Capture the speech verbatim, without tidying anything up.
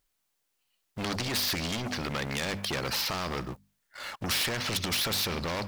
No dia seguinte de manhã, que era sábado, os chefes dos sacerdotes